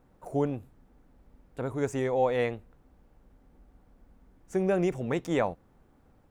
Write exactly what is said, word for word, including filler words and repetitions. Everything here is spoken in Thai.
คุณจะไปคุยกับ ซี อี โอ เองซึ่งเรื่องนี้ผมไม่เกี่ยว